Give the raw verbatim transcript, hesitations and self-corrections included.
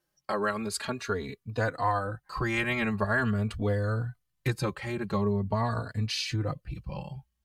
around this country that are creating an environment where it's okay to go to a bar and shoot up people.